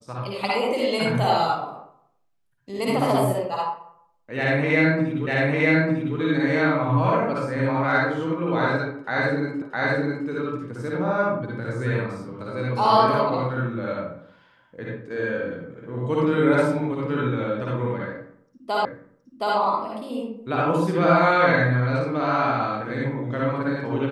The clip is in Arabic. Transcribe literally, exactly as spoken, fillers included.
الحاجات اللي انت اللي انت خزنتها. يعني هي انت بتقول يعني هي انت بتقول ان هي مهاره، بس هي مهاره عايزه شغل، وعايزه عايزه ان انت عايزه ان انت تقدر تكتسبها بالتغذيه، مثلا بالتغذيه اه البصريه، وقدر طبعا. ال الت- آه، وقدر الرسم، وقدر التجربه يعني. طبعا اكيد. لا بصي بقى، يعني لازم بقى تلاقيني مكالمه تانيه طويله